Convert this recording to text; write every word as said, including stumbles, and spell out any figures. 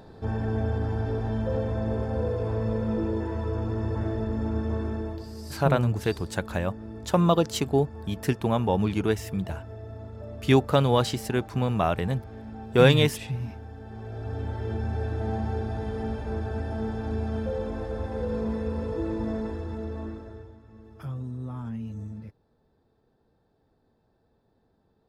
사라는 곳에 도착하여 천막을 치고 이틀 동안 머물기로 했습니다. 비옥한 오아시스를 품은 마을에는 여행의 수...